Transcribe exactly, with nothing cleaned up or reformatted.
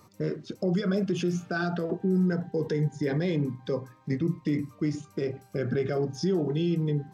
Eh, ovviamente c'è stato un potenziamento di tutte queste eh, precauzioni in,